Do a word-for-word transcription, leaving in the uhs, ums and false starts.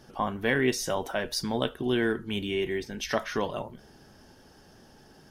upon various cell types, molecular mediators, and structural elements.